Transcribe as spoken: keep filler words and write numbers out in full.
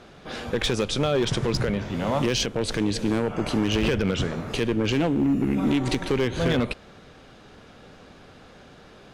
Jak się zaczyna, jeszcze Polska nie zginęła? Jeszcze Polska nie zginęła, póki my żyjemy. Kiedy my żyjemy? Kiedy my żyjemy? No, w niektórych... No nie, no.